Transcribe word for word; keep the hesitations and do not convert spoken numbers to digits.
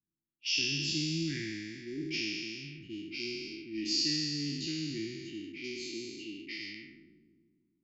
神经为乳脂肪体质与纤维胶原体质所组成。